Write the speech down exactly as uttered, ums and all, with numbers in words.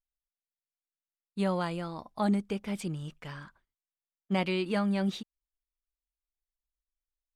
여호와여, 어느 때까지니이까? 나를 영영히